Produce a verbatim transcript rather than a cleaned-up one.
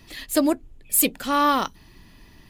สมมุติสิบข้อ